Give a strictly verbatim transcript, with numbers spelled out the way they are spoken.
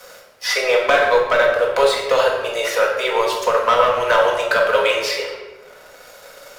Sin embargo, para propósitos administrativos formaban una única provincia.